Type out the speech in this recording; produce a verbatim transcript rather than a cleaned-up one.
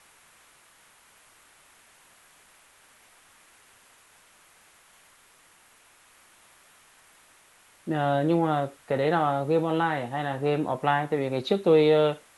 Ờ, nhưng mà cái đấy là game online à? Hay là game offline? Tại vì ngày trước tôi ờ,